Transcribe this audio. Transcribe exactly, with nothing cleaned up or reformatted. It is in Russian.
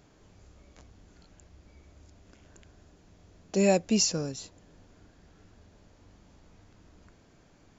ты описалась